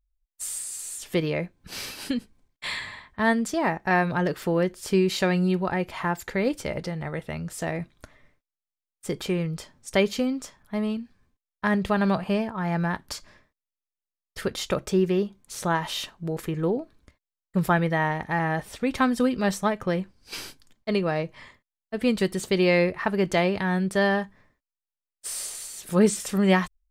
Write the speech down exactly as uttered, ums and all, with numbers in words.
video. And yeah, um, I look forward to showing you what I have created and everything. So sit tuned. Stay tuned, I mean. And when I'm not here, I am at twitch.tv slash wolfielaw. You can find me there uh, three times a week, most likely. Anyway, hope you enjoyed this video. Have a good day, and uh, voices from the